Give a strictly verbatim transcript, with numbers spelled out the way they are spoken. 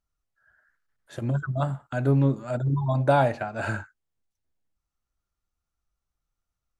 什么什么？I don't know, I don't know, want die 啥的。